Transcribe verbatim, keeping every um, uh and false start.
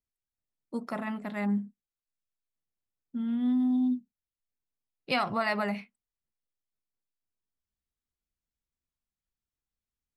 Uh, keren keren. Hmm, yuk boleh boleh.